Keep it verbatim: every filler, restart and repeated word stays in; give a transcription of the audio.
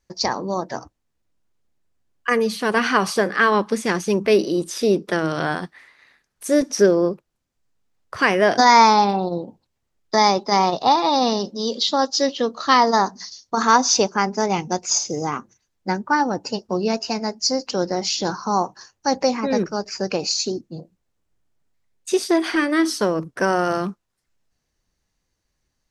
角落的。啊，你说的好深奥哦，不小心被遗弃的知足快乐。对，对对，哎，你说知足快乐，我好喜欢这两个词啊！难怪我听五月天的《知足》的时候会被他的嗯，歌词给吸引。其实他那首歌